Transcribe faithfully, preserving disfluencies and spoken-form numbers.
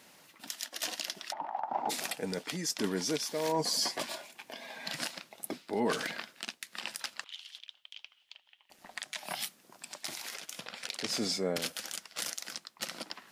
And the piece de resistance, the board. This is uh,